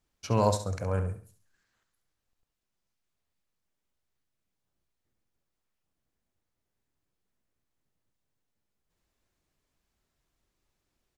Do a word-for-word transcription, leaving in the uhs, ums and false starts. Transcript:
برشلونة اصلا كمان يعني.